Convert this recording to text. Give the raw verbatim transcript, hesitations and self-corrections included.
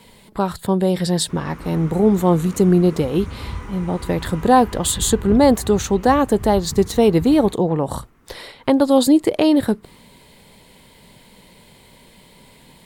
Pracht vanwege zijn smaak en bron van vitamine D en wat werd gebruikt als supplement door soldaten tijdens de Tweede Wereldoorlog. En dat was niet de enige